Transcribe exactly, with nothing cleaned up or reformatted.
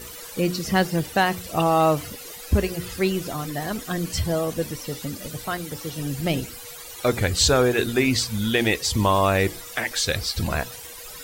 It just has the effect of putting a freeze on them until the decision, the final decision is made. Okay, so it at least limits my access to my